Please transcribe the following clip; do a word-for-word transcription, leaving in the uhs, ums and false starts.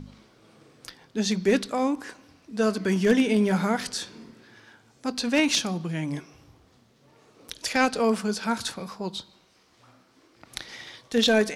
Dus ik bid ook dat het bij jullie in je hart wat teweeg zal brengen. Het gaat over het hart van God. Het is uit